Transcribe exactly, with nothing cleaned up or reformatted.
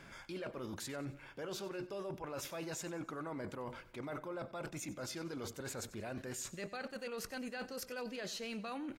y la producción, pero sobre todo por las fallas en el cronómetro que marcó la participación de los tres aspirantes. De parte de los candidatos, Claudia Sheinbaum